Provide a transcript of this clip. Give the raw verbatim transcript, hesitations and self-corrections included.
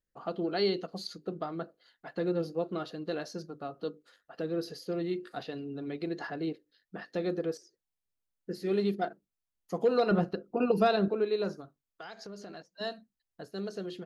لاي تخصص الطب عامه. محتاج ادرس بطنه عشان ده الاساس بتاع الطب. محتاج ادرس هيستولوجي عشان لما يجي لي تحاليل. محتاج ادرس فسيولوجي. ف... فكله انا بهت... كله فعلا كله ليه لازمه، بعكس مثلا اسنان. اسنان مثلا مش